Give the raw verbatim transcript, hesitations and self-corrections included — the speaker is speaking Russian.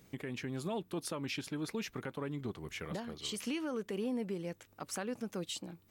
никогда ничего не знал. Тот самый счастливый случай, про который анекдоты вообще да, рассказывают. Да, счастливый лотерейный билет. Абсолютно точно.